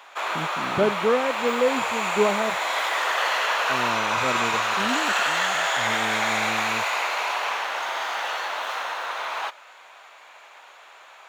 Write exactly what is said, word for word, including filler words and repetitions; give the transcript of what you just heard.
Mm-hmm. Congratulations. Do I have... Uh, I thought maybe I had...